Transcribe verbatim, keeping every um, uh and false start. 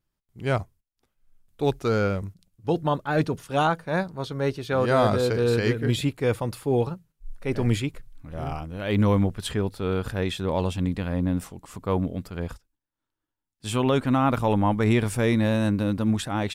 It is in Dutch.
Ja, tot... Uh... Botman uit op wraak, hè? Was een beetje zo ja, de, de, de, de muziek uh, van tevoren. Ketelmuziek. Ja, enorm op het schild uh, gehezen door alles en iedereen en vo- voorkomen onterecht. Het is wel leuk en aardig allemaal. Bij Heerenveen en dan moest Ajax